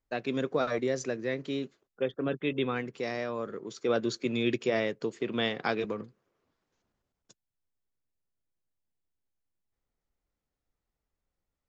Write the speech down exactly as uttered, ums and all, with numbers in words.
ताकि मेरे को आइडियाज लग जाए कि कस्टमर की डिमांड क्या है और उसके बाद उसकी नीड क्या है, तो फिर मैं आगे बढ़ूँ।